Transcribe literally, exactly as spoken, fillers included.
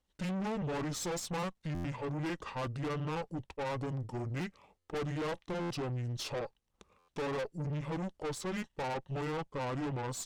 तिम्रो मरिससमा तिमीहरूले खाद्यान्न उत्पादन गर्ने पर्याप्त जमिन छ, तर उनीहरू कसरी पापमय कार्यमा